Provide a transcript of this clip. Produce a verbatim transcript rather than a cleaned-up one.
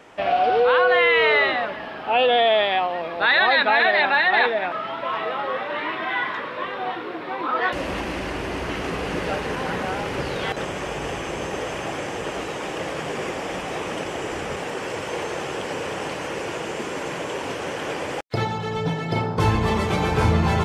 เอาแล้วไปแล้วไปแล้วไปแล้วไปแล้ว